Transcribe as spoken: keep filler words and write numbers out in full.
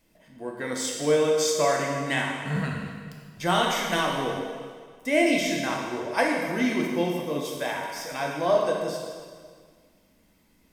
We're going to spoil it starting now. John should not rule. Danny should not rule. I agree with both of those facts, and I love that this